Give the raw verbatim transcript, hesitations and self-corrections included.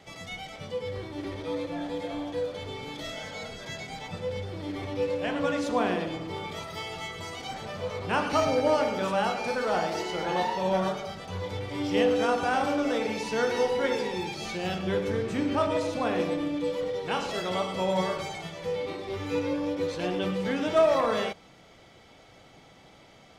Everybody swing. Now couple one, go out to the right, circle up four. Chin drop out of the lady, circle three. Send her through two, couple swing. Now circle up four. Send them through the door.